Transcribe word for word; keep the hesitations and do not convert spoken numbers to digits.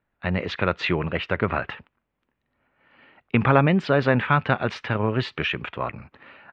eine Eskalation rechter Gewalt. Im Parlament sei sein Vater als Terrorist beschimpft worden.